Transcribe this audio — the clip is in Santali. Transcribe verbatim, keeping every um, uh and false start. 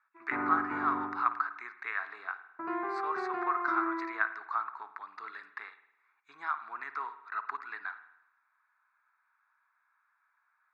ᱵᱮᱯᱟᱨ ᱨᱮᱭᱟᱜ ᱚᱵᱷᱟᱵ ᱠᱷᱟᱹᱛᱤᱨ ᱛᱮ ᱟᱞᱮᱭᱟᱜ ᱥᱩᱨ ᱥᱩᱯᱩᱨ ᱜᱷᱟᱨᱚᱸᱡᱽ ᱨᱮᱭᱟᱜ ᱫᱚᱠᱟᱱ ᱠᱚ ᱵᱚᱱᱫᱚ ᱞᱮᱱᱛᱮ ᱤᱧᱟᱹᱜ ᱢᱚᱱᱮ ᱫᱚ ᱨᱟᱹᱯᱩᱫ ᱞᱮᱱᱟ।